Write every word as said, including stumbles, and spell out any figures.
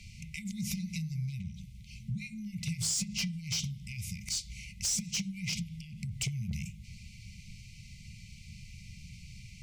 everything in the middle. We want to have situational ethics, situational opportunity.